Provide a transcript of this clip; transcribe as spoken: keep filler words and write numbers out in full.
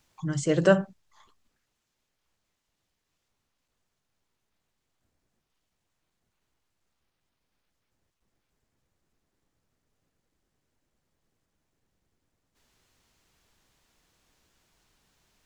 ¿no es cierto?